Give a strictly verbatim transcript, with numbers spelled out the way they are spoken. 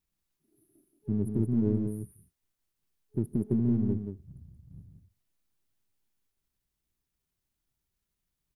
en Estados Unidos se está filmando